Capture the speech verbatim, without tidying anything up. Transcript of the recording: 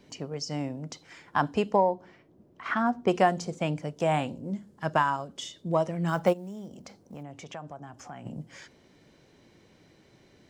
resumed, um, people have begun to think again about whether or not they need, you know, to jump on that plane.